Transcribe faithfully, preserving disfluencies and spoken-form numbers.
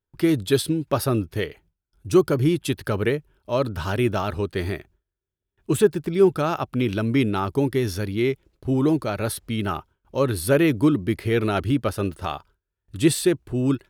کے جسم پسند تھے، جو کبھی چتکبرے اور دھاری دار ہوتے ہیں۔ اسے تتلیوں کا اپنی لمبی ناکوں کے ذریعے پھولوں کا رس پینا اور زرِ گل بکھیرنا بھی پسند تھا، جس سے پھول